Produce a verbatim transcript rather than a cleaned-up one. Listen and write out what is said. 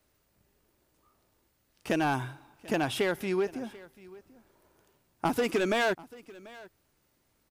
Can I, can I share a few with you? I think in America,